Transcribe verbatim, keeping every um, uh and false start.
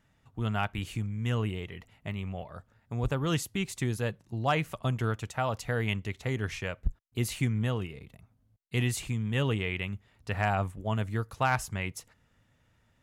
We will not be humiliated anymore. And what that really speaks to is that life under a totalitarian dictatorship is humiliating. It is humiliating to have one of your classmates